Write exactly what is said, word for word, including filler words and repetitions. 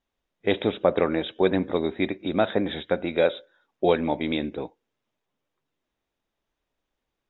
Estos patrones pueden producir imágenes estáticas o en movimiento.